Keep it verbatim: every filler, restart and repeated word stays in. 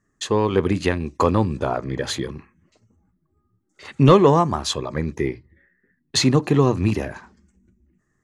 le brillan con honda admiración. No lo ama solamente, sino que lo admira.